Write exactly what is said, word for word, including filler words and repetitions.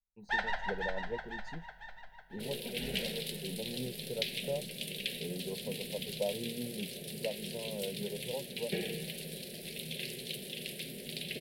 une saison, tu vas avoir un vrai collectif. Et moi, ce que j'aime bien, c'est que dans le milieu, c'était là, tout ça. Et il reprend un peu Paris, les petits parisiens euh, de référence, tu vois.